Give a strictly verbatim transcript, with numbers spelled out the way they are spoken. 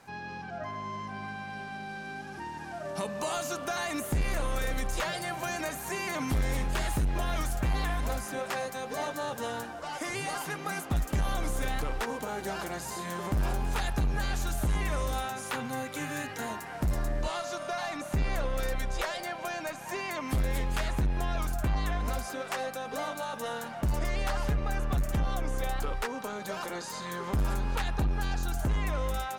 О боже, дай им силы, ведь я невыносимый. Бесит мой успех, но все это бла-бла-бла. И если мы споткнемся, то упадем красиво. В этом наша сила, со мной give it up. Боже, дай им силы, ведь я невыносимый. Бесит мой успех, но все это бла-бла-бла. И если мы споткнемся, то упадем красиво. В этом наша сила.